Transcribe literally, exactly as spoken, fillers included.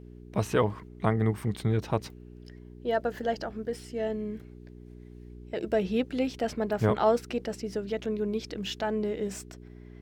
was ja auch lang genug funktioniert hat. Ja, aber vielleicht auch ein bisschen ja, überheblich, dass man davon ja. ausgeht, dass die Sowjetunion nicht imstande ist,